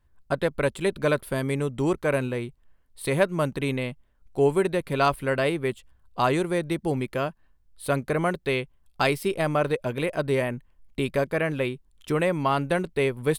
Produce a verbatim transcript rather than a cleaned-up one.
ਅਤੇ ਪ੍ਰਚਲਿਤ ਗ਼ਲਤਫ਼ਹਿਮੀ ਨੂੰ ਦੂਰ ਕਰਨ ਲਈ ਸਿਹਤ ਮੰਤਰੀ ਨੇ ਕੋਵਿਡ ਦੇ ਖ਼ਿਲਾਫ਼ ਲੜਾਈ ਵਿੱਚ ਆਯੁਰਵੇਦ ਦੀ ਭੂਮਿਕਾ, ਸੰਕ੍ਰਮਣ ਤੇ ਆਈਸੀਐੱਮਆਰ ਦੇ ਅਗਲੇ ਅਧਿਐਨ, ਟੀਕਾਕਰਨ ਲਈ ਚੁਣੇ ਮਾਨਦੰਡ ਤੇ ਵਿਸਤ੍ਰਿਤ